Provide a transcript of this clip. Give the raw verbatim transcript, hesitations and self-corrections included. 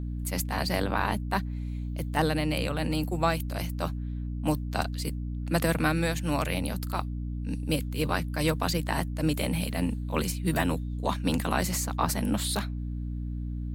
itsestään selvää, että, että tällainen ei ole niin kuin vaihtoehto, mutta sitten mä törmään myös nuoriin, jotka miettii vaikka jopa sitä, että miten heidän olisi hyvä nukkua, minkälaisessa asennossa.